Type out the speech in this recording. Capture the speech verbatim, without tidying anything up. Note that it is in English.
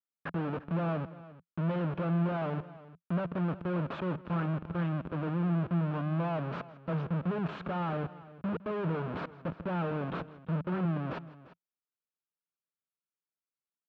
with love, and they have done well. Nothing affords so fine frame for the woman whom one loves as the blue sky, the odors, the flowers, the breeze,